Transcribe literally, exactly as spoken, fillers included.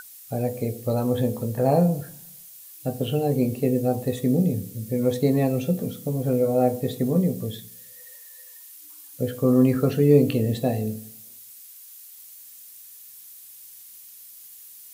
para que podamos encontrar la persona a quien quiere dar testimonio. Pero nos tiene a nosotros. ¿Cómo se le va a dar testimonio? Pues, pues con un hijo suyo en quien está Él.